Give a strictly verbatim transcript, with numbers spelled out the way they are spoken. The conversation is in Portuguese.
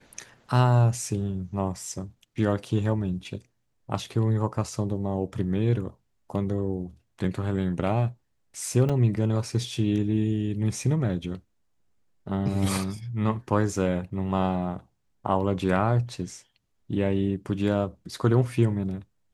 Ah, sim, nossa. Pior que realmente. Acho que o Invocação do Mal, o primeiro, quando eu tento relembrar, se eu não me engano, eu assisti ele no ensino médio. Ah, não, pois é, numa aula de artes, e aí podia escolher um filme, né?